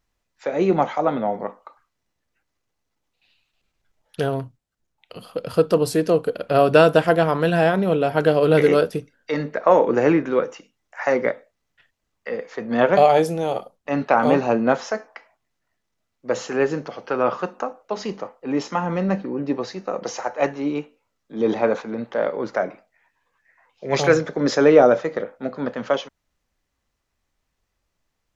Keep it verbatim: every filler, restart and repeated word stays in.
في أي مرحلة من عمرك. اه، خ- خطة بسيطة وك... اه ده ده حاجة هعملها يعني ولا حاجة هقولها إيه، دلوقتي؟ أنت أه قولها لي دلوقتي حاجة آه، في اه، دماغك، عايزني. أنت اه. عاملها لنفسك، بس لازم تحط لها خطة بسيطة، اللي يسمعها منك يقول دي بسيطة بس هتأدي إيه للهدف اللي أنت قلت عليه. ومش لازم اه. تكون مثالية على فكرة، ممكن ما تنفعش.